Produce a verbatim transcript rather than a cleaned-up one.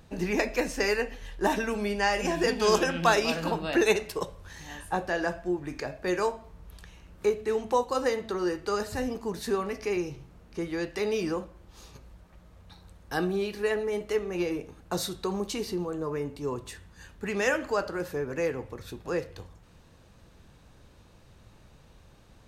Tendría que hacer las luminarias de todo el país completo, hasta las públicas. Pero este, un poco dentro de todas esas incursiones que, que yo he tenido, a mí realmente me asustó muchísimo el noventa y ocho. Primero el cuatro de febrero, por supuesto.